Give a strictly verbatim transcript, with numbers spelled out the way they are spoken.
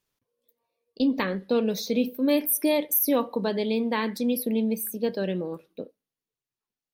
Intanto lo sceriffo Metzger si occupa delle indagini sull'investigatore morto.